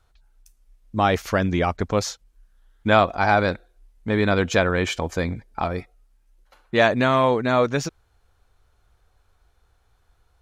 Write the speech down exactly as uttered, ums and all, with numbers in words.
My Friend the Octopus? No, I haven't. Maybe another generational thing, Avi. Yeah, no, no, this is